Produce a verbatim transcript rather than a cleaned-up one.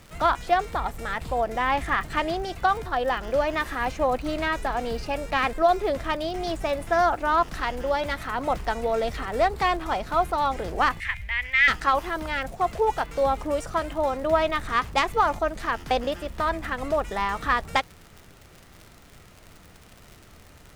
ก็เชื่อมต่อสมาร์ทโฟนได้ค่ะคันนี้มีกล้องถอยหลังด้วยนะคะโชว์ที่หน้าจอนี้เช่นกันรวมถึงคันนี้มีเซ็นเซอร์รอบคันด้วยนะคะหมดกังวลเลยค่ะเรื่องการถอยเข้าซองหรือว่าขับด้านหน้าเขาทำงานควบคู่กับตัว Cruise Control ด้วยนะคะแดชบอร์ดคนขับเป็นดิจิตอลทั้งหมดแล้วค่ะแต่